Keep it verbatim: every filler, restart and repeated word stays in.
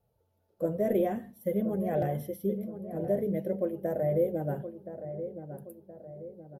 Konderria, zeremoniala ez ezik, konderri metropolitarra ere bada.